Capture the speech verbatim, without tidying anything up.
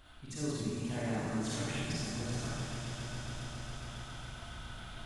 He tells me he carried out my instructions.